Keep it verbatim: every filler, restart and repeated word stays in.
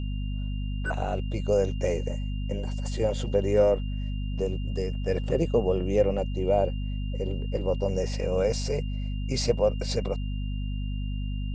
al Pico del Teide. En la estación superior del, del teleférico volvieron a activar el, el botón de S O S y se, se